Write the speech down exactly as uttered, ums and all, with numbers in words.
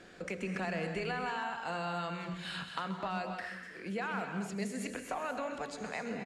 Marketing, kar je delala, um, ampak ja, mislim, jaz sem si predstavljala, da bom pač, ne vem,